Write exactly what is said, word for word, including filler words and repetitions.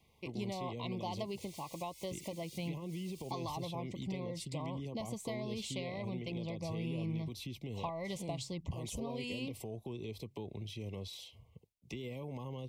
You know, I'm glad that we can talk about this because I think a lot of entrepreneurs don't necessarily share when things are going hard, especially personally.